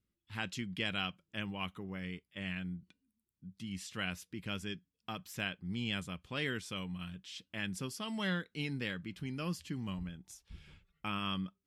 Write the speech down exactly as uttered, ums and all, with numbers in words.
had to get up and walk away and de-stress because it upset me as a player so much. And so somewhere in there between those two moments, um,